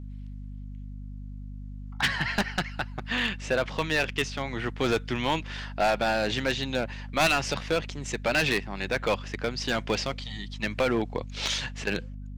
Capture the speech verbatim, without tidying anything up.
C'est la première question que je pose à tout le monde. Euh, bah, j'imagine mal un surfeur qui ne sait pas nager, on est d'accord. C'est comme si un poisson qui, qui n'aime pas l'eau, quoi. C'est le...